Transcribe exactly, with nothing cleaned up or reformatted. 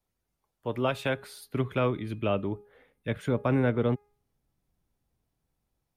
"Podlasiak struchlał i zbladł, jak przyłapany na gorącym